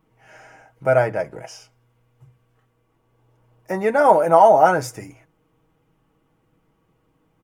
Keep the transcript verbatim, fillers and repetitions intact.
But I digress. And you know, in all honesty,